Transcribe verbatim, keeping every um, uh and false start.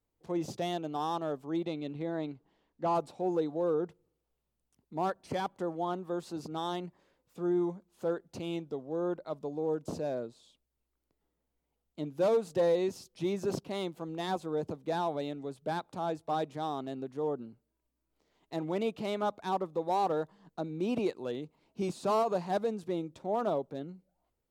Please stand in the honor of reading and hearing God's holy word. Mark chapter one, verses nine through thirteen, the word of the Lord says, "In those days Jesus came from Nazareth of Galilee and was baptized by John in the Jordan. And when he came up out of the water, immediately he saw the heavens being torn open,